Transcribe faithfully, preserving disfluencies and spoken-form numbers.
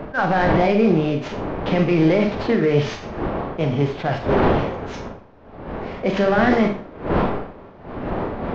of our daily needs can be left to rest in his trustworthy hands. It's a line that